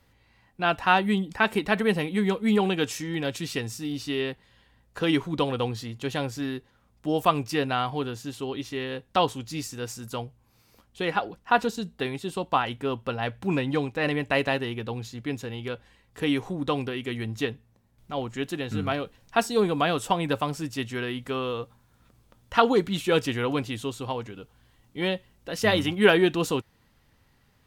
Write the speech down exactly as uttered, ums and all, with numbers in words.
那它运它可以它就变成运用运用那个区域呢，去显示一些可以互动的东西，就像是播放键啊，或者是说一些倒数计时的时钟。所以它它就是等于是说，把一个本来不能用在那边呆呆的一个东西，变成了一个可以互动的一个元件。那我觉得这点是蛮有，它是用一个蛮有创意的方式解决了一个它未必需要解决的问题。说实话，我觉得，因为现在已经越来越多手。